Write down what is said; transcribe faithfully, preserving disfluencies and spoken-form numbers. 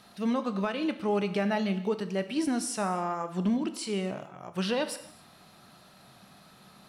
Вы много говорили про региональные льготы для бизнеса в Удмуртии, в Ижевске.